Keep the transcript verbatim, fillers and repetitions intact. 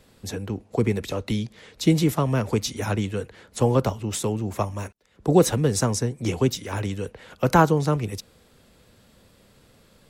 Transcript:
程度会变得比较低，经济放慢会挤压利润，从而导致收入放慢。不过成本上升也会挤压利润，而大宗商品的